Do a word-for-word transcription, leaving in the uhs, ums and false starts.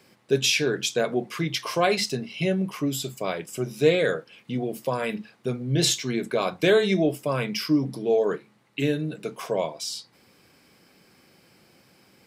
the church that will preach Christ and Him crucified, for there you will find the mystery of God. There you will find true glory in the cross.